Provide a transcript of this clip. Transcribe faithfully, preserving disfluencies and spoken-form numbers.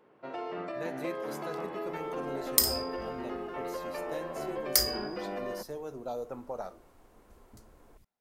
L'èxit està típicament correlacionat amb la persistència dels segurs i la seva durada temporal.